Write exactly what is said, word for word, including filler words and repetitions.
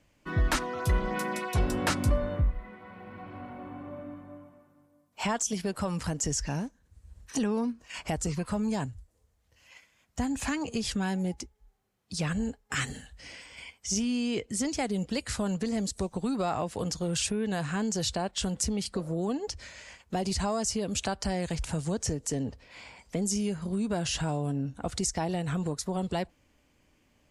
Herzlich willkommen, Franziska. Hallo. Herzlich willkommen, Jan. Dann fange ich mal mit Jan an. Sie sind ja den Blick von Wilhelmsburg rüber auf unsere schöne Hansestadt schon ziemlich gewohnt, weil die Towers hier im Stadtteil recht verwurzelt sind. Wenn Sie rüberschauen auf die Skyline Hamburgs, woran bleibt